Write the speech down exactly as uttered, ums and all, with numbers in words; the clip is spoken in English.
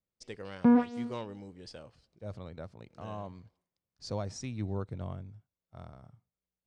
stick around. Like, you're going to remove yourself. Definitely, definitely. Yeah. Um, so I see you working on uh,